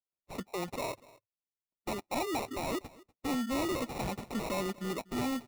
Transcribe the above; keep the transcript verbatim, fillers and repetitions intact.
supported. And on that note, I'm really excited to share with you that my